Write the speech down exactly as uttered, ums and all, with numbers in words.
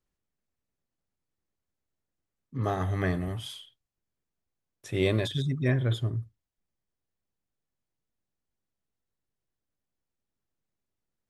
Más o menos. Sí, en eso sí tienes razón.